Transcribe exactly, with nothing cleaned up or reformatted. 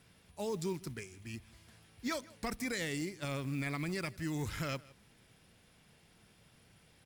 Adult Baby. Io partirei uh, nella maniera più uh,